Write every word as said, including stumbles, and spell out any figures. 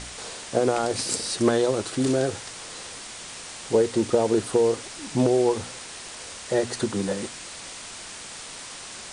a nice male and female, waiting probably for more eggs to be laid.